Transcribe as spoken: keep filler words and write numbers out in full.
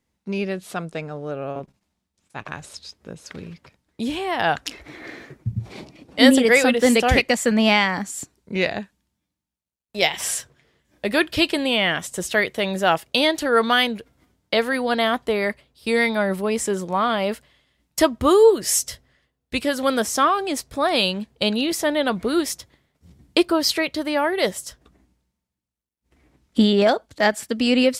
needed something a little fast this week. Yeah. And it's a great way to start. Something to kick us in the ass. Yeah. Yes. A good kick in the ass to start things off. And to remind everyone out there hearing our voices live to boost. Because when the song is playing and you send in a boost, it goes straight to the artist. Yep, that's the beauty of